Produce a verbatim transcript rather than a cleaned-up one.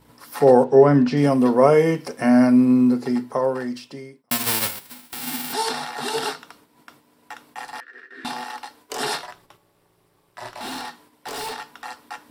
for O M G on the right and the Power H D on the left.